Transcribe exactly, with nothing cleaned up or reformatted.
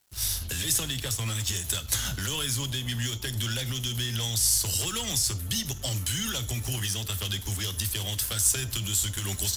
Les syndicats s'en inquiètent. Le réseau des bibliothèques de l'Agglo de Baie lance, relance Bibre en bulle, un concours visant à faire découvrir différentes facettes de ce que l'on considère